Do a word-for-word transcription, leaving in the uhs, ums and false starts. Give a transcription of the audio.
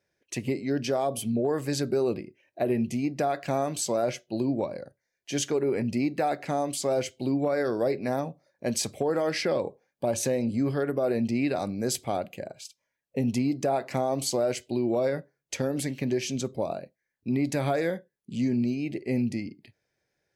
to get your jobs more visibility at Indeed.com slash Blue Wire. Just go to Indeed.com slash Blue Wire right now and support our show by saying you heard about Indeed on this podcast. Indeed.com slash Blue Wire. Terms and conditions apply. Need to hire? You need Indeed.